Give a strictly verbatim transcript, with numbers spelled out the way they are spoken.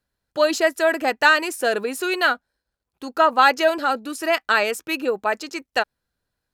पयशे चड घेता आनी सर्विसूय ना. तुका वाजेवन हांव दुसरें आय.एस.पी. घेवपाचें चिंत्तां.